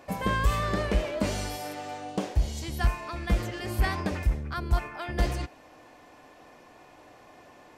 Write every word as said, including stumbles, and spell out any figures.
She's up all night to listen. I'm up all night to